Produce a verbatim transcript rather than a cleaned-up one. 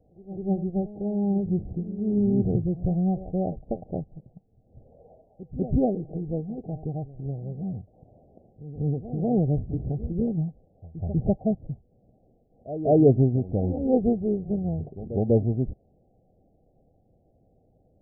vivacons, je suis nul, je sais rien faire, chaque fois, chaque fois. Et puis avec les années, quand tu restes plusieurs années, tu vois, il reste des sensibles, hein. Il s'accroche. Ah, il y a Jésus qui arrive. Il y a Jésus, génial. Bon, bah, Jésus.